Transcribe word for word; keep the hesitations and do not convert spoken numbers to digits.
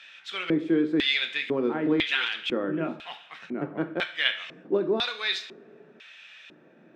Sort of make sure that you're going to take one of the plagiarism charges. No. No. Okay. Look, a lot of ways.